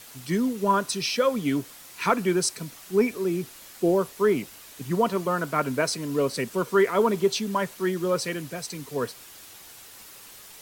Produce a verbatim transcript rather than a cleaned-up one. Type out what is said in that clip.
do want to show you how to do this completely for free. If you want to learn about investing in real estate for free, I want to get you my free real estate investing course.